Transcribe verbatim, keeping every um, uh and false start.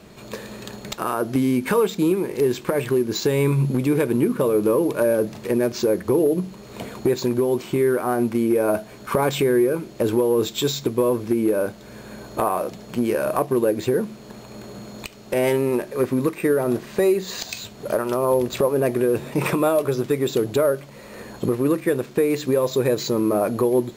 Uh, the color scheme is practically the same. We do have a new color though, uh, and that's uh, gold. We have some gold here on the uh, crotch area, as well as just above the uh, uh, the uh, upper legs here. And if we look here on the face, I don't know, it's probably not going to come out because the figure's so dark. But if we look here on the face, we also have some uh, gold